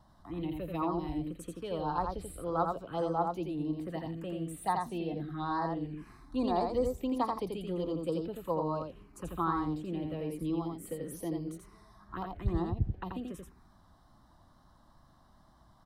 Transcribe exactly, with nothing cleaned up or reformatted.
you know, for Velma in particular, I just love, I love digging into that and being sassy and hard, and, you know, there's things I have to dig a little deeper for to find, you know, those nuances. And I, you know, I think just